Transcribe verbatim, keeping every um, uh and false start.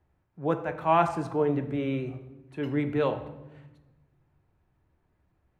what the cost is going to be to rebuild.